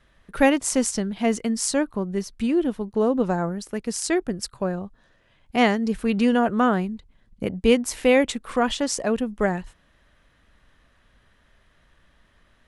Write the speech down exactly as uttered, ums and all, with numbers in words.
The credit system has encircled this beautiful globe of ours like a serpent's coil, and, if we do not mind, it bids fair to crush us out of breath.